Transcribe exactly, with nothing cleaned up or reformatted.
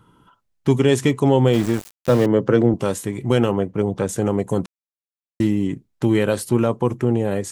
¿Tú crees que como me dices, también me preguntaste, bueno, me preguntaste, no me contaste, si tuvieras tú la oportunidad de